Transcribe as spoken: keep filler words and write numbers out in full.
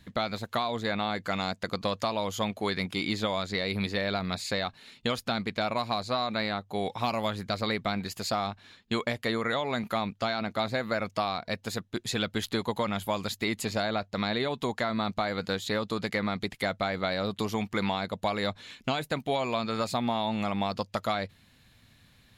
ylipäätänsä kausien aikana, että kun tuo talous on kuitenkin iso asia ihmisen elämässä ja jostain pitää rahaa saada ja kun harva sitä salibändistä saa ju, ehkä juuri ollenkaan tai ainakaan sen vertaa, että se, sillä pystyy kokonaisvaltaisesti itsensä elättämään. Eli joutuu käymään päivätöissä, joutuu tekemään pitkää päivää ja joutuu sumplimaan aika paljon. Naisten puolella on tätä samaa ongelmaa totta kai.